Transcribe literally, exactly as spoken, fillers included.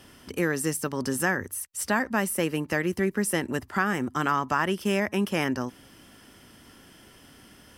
Irresistible desserts. Start by saving thirty-three percent with Prime on all body care and candle.